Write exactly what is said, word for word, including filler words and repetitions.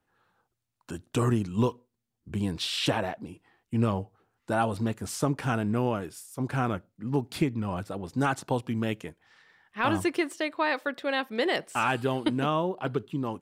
the dirty look being shot at me, you know, that I was making some kind of noise, some kind of little kid noise I was not supposed to be making. How does um, a kid stay quiet for two and a half minutes? I don't know. I, but, you know,